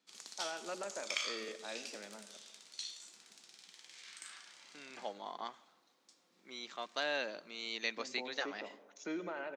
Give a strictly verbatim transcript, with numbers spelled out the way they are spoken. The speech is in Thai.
แล้วนอกจากแบบเอไอเล่นเกมอะไรบ้างครับอืมผมอ๋อมีเคาน์เตอร์มีเรนโบว์ซิกรู้จักไหมซื้อมาแล้ว